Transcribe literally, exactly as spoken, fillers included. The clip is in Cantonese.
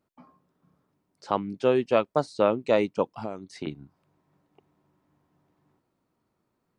沉醉著不想繼續向前